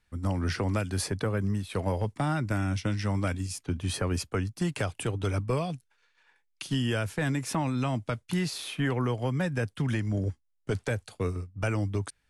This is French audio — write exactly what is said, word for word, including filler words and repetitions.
dans le journal de sept heures trente sur Europe un d'un jeune journaliste du service politique, Arthur Delaborde, qui a fait un excellent papier sur le remède à tous les maux, peut-être euh, ballon d'oxygène.